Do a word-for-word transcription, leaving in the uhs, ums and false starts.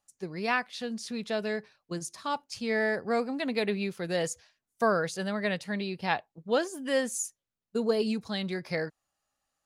the reactions to each other was top tier. Rogue, I'm going to go to you for this first, and then we're going to turn to you, Kat. Was this the way you planned your character